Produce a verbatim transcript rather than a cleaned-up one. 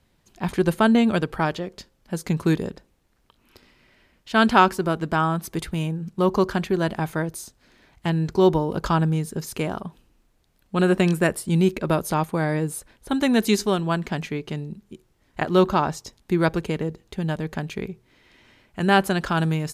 after the funding or the project has concluded. Sean talks about the balance between local country-led efforts and global economies of scale. One of the things that's unique about software is something that's useful in one country can, at low cost, be replicated to another country. And that's an economy of